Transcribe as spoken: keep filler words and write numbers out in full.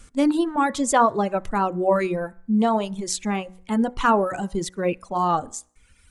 Then he marches out like a proud warrior, knowing his strength and the power of his great claws.